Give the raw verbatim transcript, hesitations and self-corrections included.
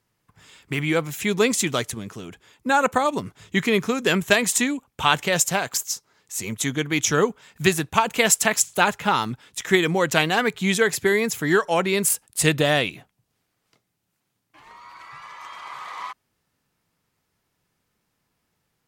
Maybe you have a few links you'd like to include. Not a problem. You can include them thanks to Podcast Texts. Seem too good to be true? Visit podcast texts dot com to create a more dynamic user experience for your audience today.